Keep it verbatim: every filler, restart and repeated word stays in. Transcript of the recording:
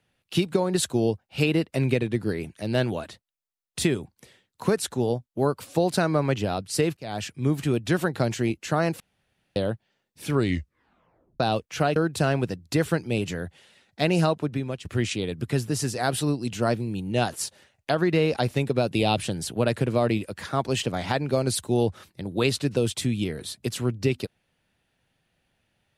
Keep going to school, hate it, and get a degree. And then what? Two, quit school, work full-time on my job, save cash, move to a different country, try and f- there. Three, out, try third time with a different major. Any help would be much appreciated because this is absolutely driving me nuts. Every day I think about the options, what I could have already accomplished if I hadn't gone to school and wasted those two years. It's ridiculous.